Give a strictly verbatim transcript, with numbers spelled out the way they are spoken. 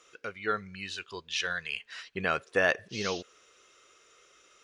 of your musical journey, you know, that, you know,